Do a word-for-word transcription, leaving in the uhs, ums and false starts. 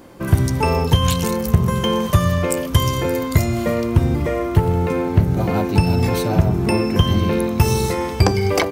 Ang ating almusal for today.